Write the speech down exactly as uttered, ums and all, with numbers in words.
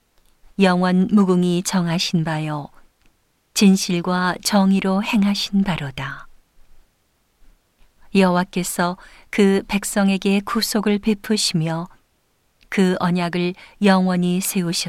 영원 무궁히 정하신 바요 진실과 정의로 행하신 바로다. 여호와께서 그 백성에게 구속을 베푸시며 그 언약을 영원히 세우셨습니다.